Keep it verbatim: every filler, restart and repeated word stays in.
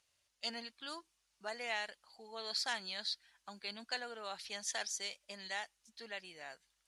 En el club balear jugó dos años, aunque nunca logró afianzarse en la titularidad.